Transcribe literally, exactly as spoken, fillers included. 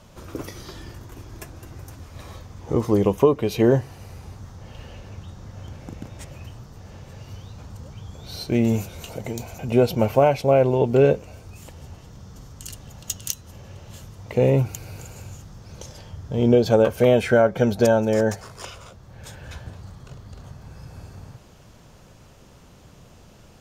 Hopefully it'll focus here. See if I can adjust my flashlight a little bit. Okay. Now you notice how that fan shroud comes down there.